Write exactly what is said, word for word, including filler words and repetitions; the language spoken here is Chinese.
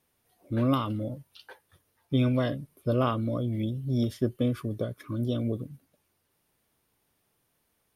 红蜡蟒另外紫蜡蟒鱼亦是本属的常见物种。